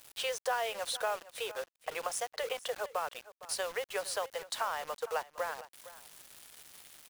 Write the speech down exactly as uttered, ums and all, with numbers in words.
She is dying of scarlet fever, and you must enter into her body, so rid yourself in time of the Black Brand.